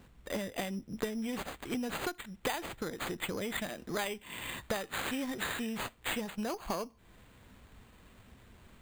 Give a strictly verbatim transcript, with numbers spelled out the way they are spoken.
And, and then you're in a such desperate situation, right? That she has, she's, she has no hope.